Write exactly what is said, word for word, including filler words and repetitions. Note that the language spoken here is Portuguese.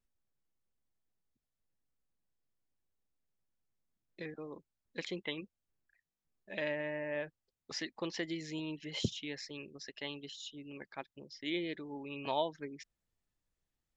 Eu, eu te entendo. É, você, quando você diz em investir, assim, você quer investir no mercado financeiro, em imóveis?